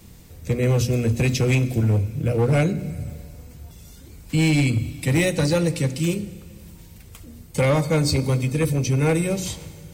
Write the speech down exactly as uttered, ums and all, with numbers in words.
tenemos un estrecho vínculo laboral y quería detallarles que aquí trabajan cincuenta y tres funcionarios